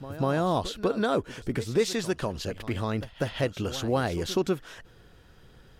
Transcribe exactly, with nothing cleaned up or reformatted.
of my arse. But no, because this is the concept behind the headless way, a sort of